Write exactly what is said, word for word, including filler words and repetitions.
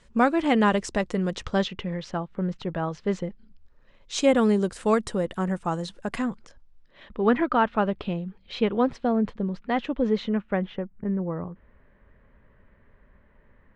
Margaret had not expected much pleasure to herself from Mister Bell's visit. She had only looked forward to it on her father's account. But when her godfather came, she at once fell into the most natural position of friendship in the world.